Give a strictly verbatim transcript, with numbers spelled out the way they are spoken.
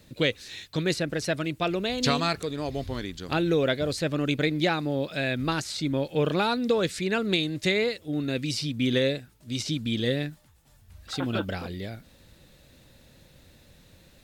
Con me sempre Stefano Impallomeni. Ciao Marco, di nuovo buon pomeriggio. Allora, caro Stefano, riprendiamo eh, Massimo Orlando e finalmente un visibile, visibile Simone Braglia.